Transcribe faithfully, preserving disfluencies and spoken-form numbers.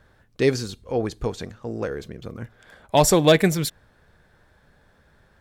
Davis is always posting hilarious memes on there. Also, like and subscribe.